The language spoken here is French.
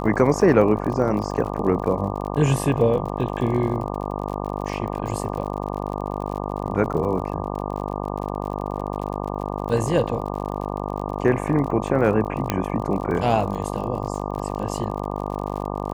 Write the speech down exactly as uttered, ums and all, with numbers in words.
Oui, comment ça, il a refusé un Oscar pour Le Parrain? Je sais pas, peut-être que... Je sais pas, je sais pas. D'accord, ok. Vas-y, à toi. Quel film contient la réplique « Je suis ton père » ? Ah, mais Star Wars, c'est facile.